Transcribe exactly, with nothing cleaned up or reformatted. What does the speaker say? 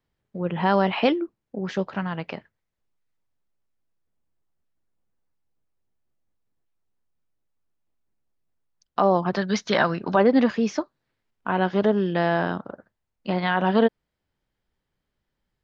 والهوا الحلو، وشكرا على كده. اه هتتبسطي قوي، وبعدين رخيصة على غير ال يعني على غير